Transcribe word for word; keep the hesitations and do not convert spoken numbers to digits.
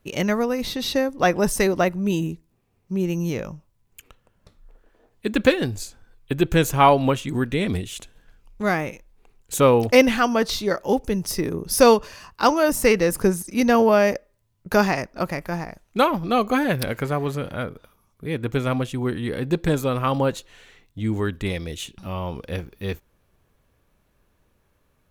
in a relationship? Like, let's say like me meeting you. It depends. It depends how much you were damaged. Right. So. And how much you're open to. So I'm going to say this because you know what? Go ahead. Okay, go ahead. No, no, go ahead. Because I wasn't. Uh, yeah, it depends how much you were. You, it depends on how much you were damaged. Um, if if